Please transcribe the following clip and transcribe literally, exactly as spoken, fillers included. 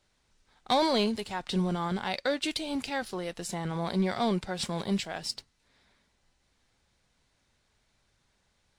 "Only," the captain went on, "I urge you to aim carefully at this animal in your own personal interest.